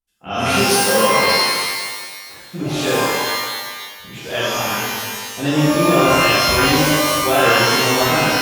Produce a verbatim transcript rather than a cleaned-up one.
Uh, we should. We should add time. And then you email us at green sweater.